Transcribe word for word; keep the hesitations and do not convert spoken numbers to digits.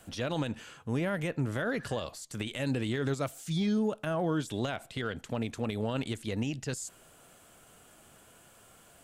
Gentlemen, we are getting very close to the end of the year. There's a few hours left here in twenty twenty-one. If you need to